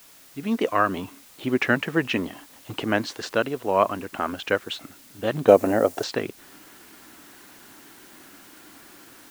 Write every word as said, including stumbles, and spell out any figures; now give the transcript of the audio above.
Leaving the army, he returned to Virginia and commenced the study of law under Thomas Jefferson, then governor of the state.